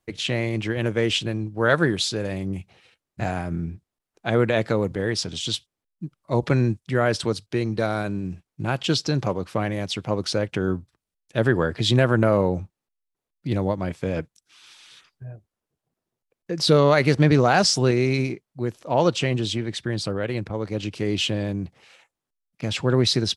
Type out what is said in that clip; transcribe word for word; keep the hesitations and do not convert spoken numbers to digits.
change or innovation in wherever you're sitting, um, I would echo what Barry said. It's just open your eyes to what's being done, not just in public finance or public sector, everywhere, because you never know, you know, what might fit. Yeah. And so I guess maybe lastly, with all the changes you've experienced already in public education, gosh, where do we see this